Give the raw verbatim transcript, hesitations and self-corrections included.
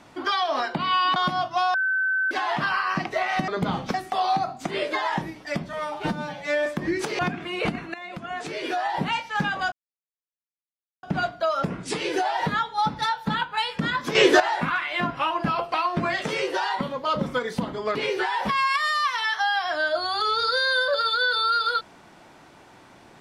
Going. Oh, boy. I did about it's for Jesus. H R I S E. For me, his name was Jesus. H R I S E. Jesus. I woke up, so I praised my Jesus. I am on the phone with Jesus. On the Bible study so I can learn. Jesus.